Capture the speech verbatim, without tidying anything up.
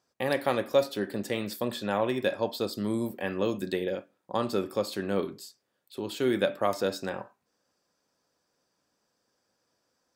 Anaconda Cluster contains functionality that helps us move and load the data onto the cluster nodes. So we'll show you that process now.